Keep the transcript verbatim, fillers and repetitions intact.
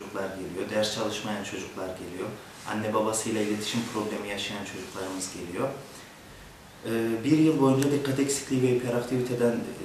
Çocuklar geliyor, ders çalışmayan çocuklar geliyor, anne babasıyla iletişim problemi yaşayan çocuklarımız geliyor. Bir yıl boyunca dikkat eksikliği ve hiperaktiviteden